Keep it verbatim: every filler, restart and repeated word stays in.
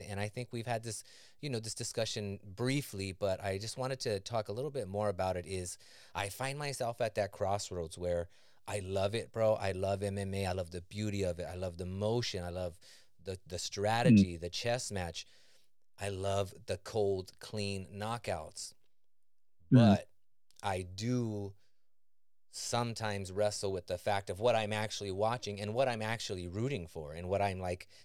And I think we've had this, you know, this discussion briefly, but I just wanted to talk a little bit more about it. Is I find myself at that crossroads where I love it, bro. I love M M A. I love the beauty of it. I love the motion. I love the, the strategy, mm. the chess match. I love the cold, clean knockouts. Mm. But I do sometimes wrestle with the fact of what I'm actually watching and what I'm actually rooting for and what I'm like